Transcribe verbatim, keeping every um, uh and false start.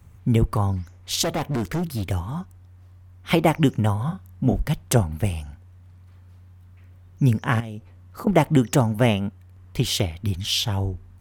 Nếu con sẽ đạt được thứ gì đó, hãy đạt được nó một cách trọn vẹn. Nhưng ai không đạt được trọn vẹn thì sẽ đến sau.